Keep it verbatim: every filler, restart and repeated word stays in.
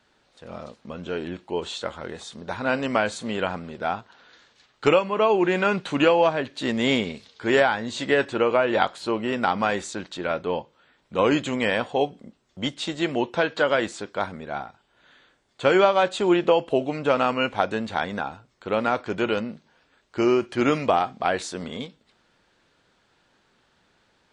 제가 먼저 읽고 시작하겠습니다. 하나님 말씀이 이러합니다. 그러므로 우리는 두려워할지니 그의 안식에 들어갈 약속이 남아있을지라도 너희 중에 혹 미치지 못할 자가 있을까 함이라. 저희와 같이 우리도 복음 전함을 받은 자이나 그러나 그들은 그 들은 바 말씀이